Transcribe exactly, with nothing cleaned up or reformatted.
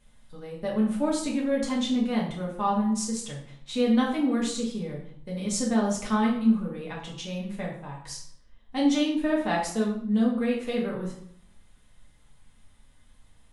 so late that when forced to give her attention again to her father and sister, she had nothing worse to hear than Isabella's kind inquiry after Jane Fairfax. And Jane Fairfax, though no great favourite with